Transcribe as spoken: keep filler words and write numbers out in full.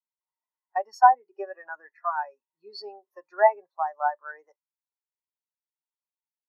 I decided to give it another try using the Dragonfly library that